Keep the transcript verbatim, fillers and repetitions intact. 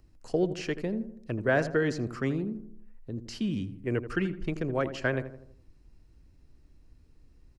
cold chicken, and raspberries and cream, and tea in a pretty pink and white china